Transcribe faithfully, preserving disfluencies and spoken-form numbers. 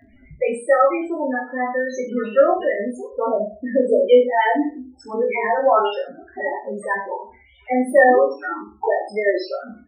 They sell these little nutcrackers. If you're broken, go ahead. Is um, well, you gotta wash them. Okay, exactly. And so that's very strong.